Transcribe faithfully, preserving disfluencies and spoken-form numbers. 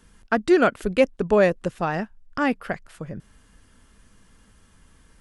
I do not forget the boy at the fire. I crack for him.